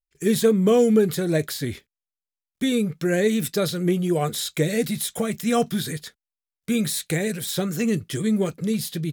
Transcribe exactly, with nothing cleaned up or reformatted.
is a moment, Alexei. Being brave doesn't mean you aren't scared. It's quite the opposite. Being scared of something and doing what needs to be